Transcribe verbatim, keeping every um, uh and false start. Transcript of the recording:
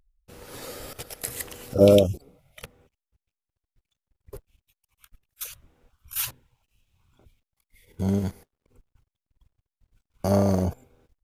Eh, mm, ah.